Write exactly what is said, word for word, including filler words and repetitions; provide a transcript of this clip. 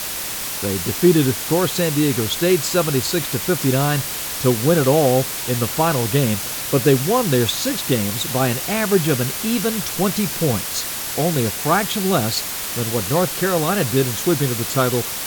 They defeated, of course, San Diego State seventy-six to fifty-nine to win it all in the final game, but they won their six games by an average of an even twenty points, only a fraction less than what North Carolina did in sweeping to the title